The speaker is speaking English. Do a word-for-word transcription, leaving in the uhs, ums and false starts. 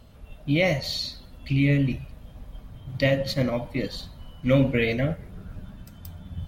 Yes, clearly. That's an obvious no-brainer.